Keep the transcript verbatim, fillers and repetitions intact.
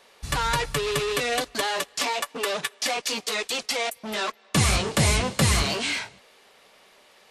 Techno, techie, dirty techno, bang, bang, bang.